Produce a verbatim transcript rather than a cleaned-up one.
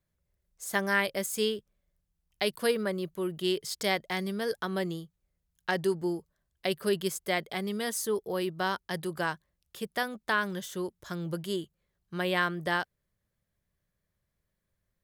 ꯁꯉꯥꯏ ꯑꯁꯤ ꯑꯩꯈꯣꯏ ꯃꯅꯤꯄꯨꯔꯒꯤ ꯁ꯭ꯇꯦꯠ ꯑꯦꯅꯤꯃꯦꯜ ꯑꯃꯅꯤ, ꯑꯗꯨꯕꯨ ꯑꯩꯈꯣꯏꯒꯤ ꯁ꯭ꯇꯦꯠ ꯑꯦꯅꯤꯃꯦꯜꯁꯨ ꯑꯣꯏꯕ ꯑꯗꯨꯒ ꯈꯤꯇꯪ ꯇꯥꯡꯅꯁꯨ ꯐꯪꯕꯒꯤ ꯃꯌꯥꯝꯗ